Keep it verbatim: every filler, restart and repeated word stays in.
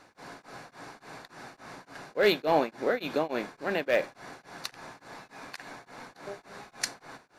Where are you going? Where are you going? Run it back.